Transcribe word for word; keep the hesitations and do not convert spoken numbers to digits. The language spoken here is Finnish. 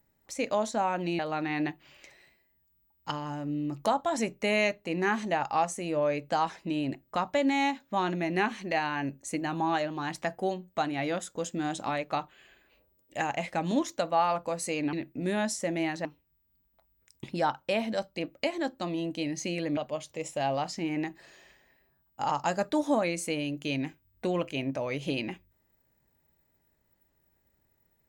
osaa niin sellainen Um, kapasiteetti nähdä asioita niin kapenee, vaan me nähdään sitä maailmaa ja sitä kumppania joskus myös aika äh, ehkä mustavalkoisin. Myös se meidän se, ja ehdotti, ehdottominkin silmilaposti sellaisiin äh, aika tuhoisiinkin tulkintoihin.